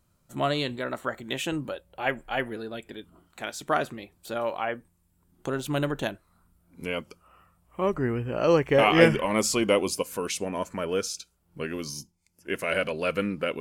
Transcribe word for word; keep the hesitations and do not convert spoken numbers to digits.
money and got enough recognition, but I I really liked it. It kind of surprised me, so I put it as my number ten. Yeah, I'll agree with it. I like it. Uh, yeah. I, honestly, that was the first one off my list. Like, it was, if I had eleven, that